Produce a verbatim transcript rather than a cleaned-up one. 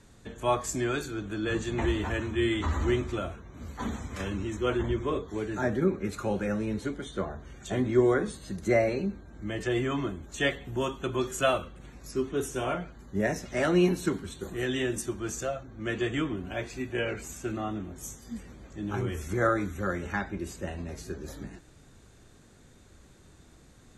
Fox News with the legendary Henry Winkler, and he's got a new book. What is it? I do. It's called Alien Superstar. Check. And yours today? Metahuman. Check both the books out. Superstar. Yes, Alien Superstar. Alien Superstar, Metahuman. Actually, they're synonymous in a I'm way. I'm very, very happy to stand next to this man.